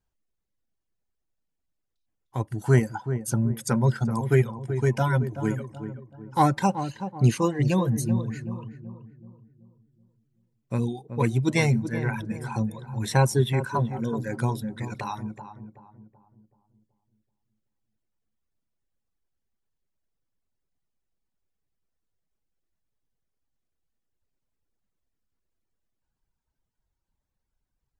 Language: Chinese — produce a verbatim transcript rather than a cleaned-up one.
哦，不会啊，怎么怎么可能会有？不会，当然不会有。啊，它你说的是英文字幕是吗？呃，我我一部电影在这儿还没看过呢，我下次去看完了，我再告诉你这个答案。